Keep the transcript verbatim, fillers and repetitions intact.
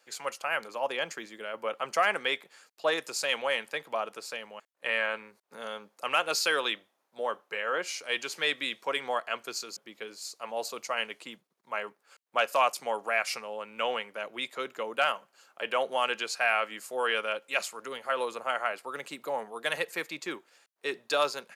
so much time. There's all the entries you could have, but I'm trying to make play it the same way and think about it the same way. And um, I'm not necessarily more bearish. I just may be putting more emphasis because I'm also trying to keep my my thoughts more rational and knowing that we could go down. I don't want to just have euphoria that, yes, we're doing high lows and higher highs. We're going to keep going. We're going to hit fifty-two. It doesn't